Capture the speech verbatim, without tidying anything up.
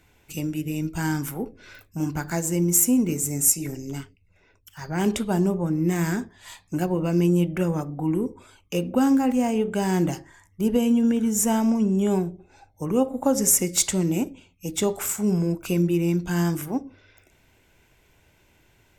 embiro empanvu mu mpaka z'emisinde ez'ensi yonna. Abantu bano bonna nga bwe bamenyeddwa waggulu, eggwanga lya Uganda libeenyumirizaamu nnyo olw'okukozesa ekitone eky'okufuumuuka embiro empanvu